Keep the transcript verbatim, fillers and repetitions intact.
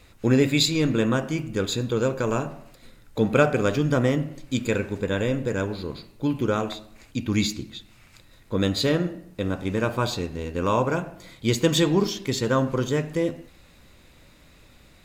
Un edifici emblemàtic del centre d'Alcalá, comprat per l'Ajuntament i que recuperarem per a usos culturals i turístics. Comencem en la primera fase de, de l'obra i estem segurs que serà un projecte